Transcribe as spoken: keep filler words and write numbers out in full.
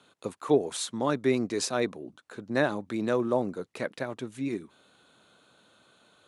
Of course, my being disabled could now be no longer kept out of view.